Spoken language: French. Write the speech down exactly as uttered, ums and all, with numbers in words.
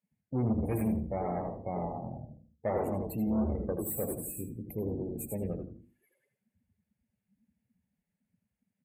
Oui, mais brésilien, pas, pas, pas argentin, pas tout ça, ça, c'est plutôt espagnol.